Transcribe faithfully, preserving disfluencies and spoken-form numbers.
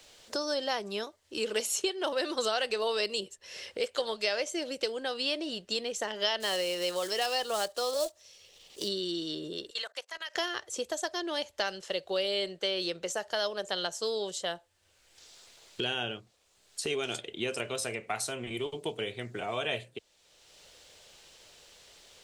todo el año y recién nos vemos ahora que vos venís. Es como que a veces, viste, uno viene y tiene esas ganas de, de volver a verlos a todos. Y, y los que están acá, si estás acá no es tan frecuente y empezás cada una está en la suya. Claro. Sí, bueno, y otra cosa que pasó en mi grupo, por ejemplo, ahora es que